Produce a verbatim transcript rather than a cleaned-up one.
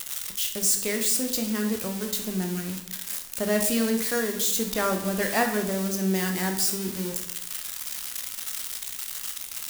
as scarcely to hand it over to the memory, that I feel encouraged to doubt whether ever there was a man absolutely with